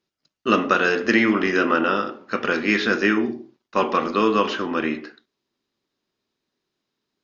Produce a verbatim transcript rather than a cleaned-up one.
L'emperadriu li demanà que pregués a Déu pel perdó del seu marit.